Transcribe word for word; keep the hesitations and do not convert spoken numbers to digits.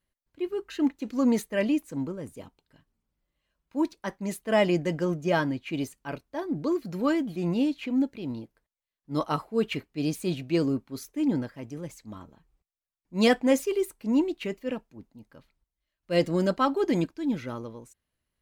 Привыкшим к теплу мистралийцам было зябко. Путь от Мистралии до Галдианы через Артан был вдвое длиннее, чем напрямик, но охочих пересечь Белую пустыню находилось мало. Не относились к ним четверо путников, поэтому на погоду никто не жаловался.